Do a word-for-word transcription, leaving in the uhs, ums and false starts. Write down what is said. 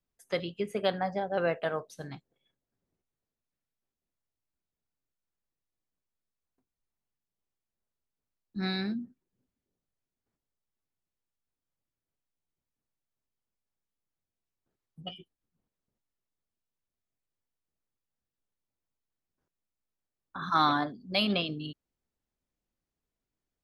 इस तरीके से करना ज्यादा बेटर ऑप्शन है। हम्म। हाँ, नहीं नहीं नहीं।